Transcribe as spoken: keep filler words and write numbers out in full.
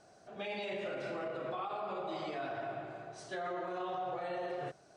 Main entrance, we're at the bottom of the uh, stairwell, right at